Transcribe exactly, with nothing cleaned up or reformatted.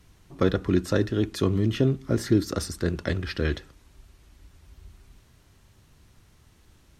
bei der Polizeidirektion München als Hilfsassistent eingestellt.